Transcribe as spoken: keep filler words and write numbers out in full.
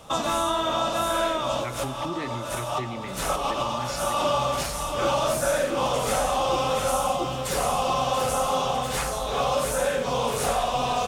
La cultura e l'intrattenimento devono essere